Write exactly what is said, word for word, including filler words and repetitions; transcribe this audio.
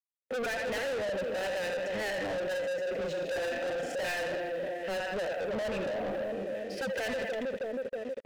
Right now you're on a five out of ten on this because you don't understand how to work with money more. So then